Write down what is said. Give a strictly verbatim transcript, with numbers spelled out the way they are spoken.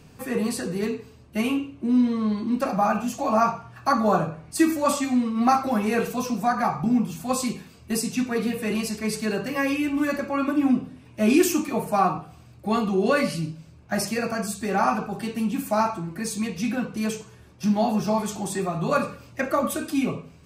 referência dele em um, um trabalho de escolar. Agora, se fosse um maconheiro, se fosse um vagabundo, se fosse esse tipo aí de referência que a esquerda tem, aí não ia ter problema nenhum. É isso que eu falo, quando hoje a esquerda está desesperada porque tem de fato um crescimento gigantesco de novos jovens conservadores, é por causa disso aqui, ó.